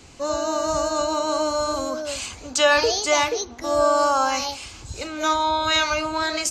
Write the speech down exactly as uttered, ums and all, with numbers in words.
Ooh, dirty, dirty boy. You know everyone is